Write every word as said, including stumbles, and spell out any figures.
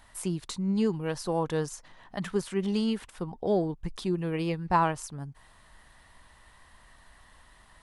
received numerous orders, and was relieved from all pecuniary embarrassment.